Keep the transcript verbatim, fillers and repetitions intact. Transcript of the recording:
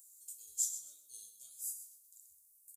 or style, or both.